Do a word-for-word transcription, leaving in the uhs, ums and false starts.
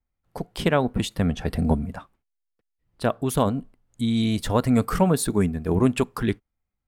쿠키라고 표시되면 잘 된 겁니다. 자, 우선 이 저 같은 경우 크롬을 쓰고 있는데 오른쪽 클릭